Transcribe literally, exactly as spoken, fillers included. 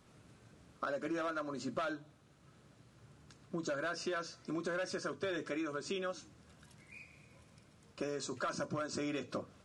a la querida banda municipal, muchas gracias, y muchas gracias a ustedes, queridos vecinos, que desde sus casas pueden seguir esto.